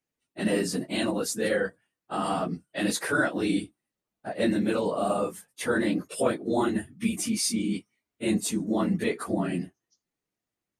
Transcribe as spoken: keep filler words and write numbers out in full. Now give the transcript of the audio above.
and is an analyst there, um, and is currently uh, in the middle of turning zero point one B T C into one Bitcoin.